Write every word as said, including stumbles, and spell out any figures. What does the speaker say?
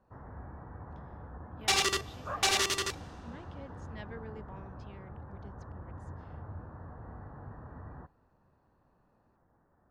Yeah, she said, my kids never really volunteered or did sports.